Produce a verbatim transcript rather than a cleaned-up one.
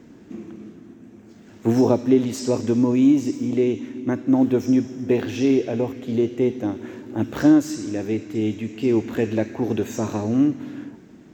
Vous vous rappelez l'histoire de Moïse, il est maintenant devenu berger alors qu'il était un, un prince, il avait été éduqué auprès de la cour de Pharaon.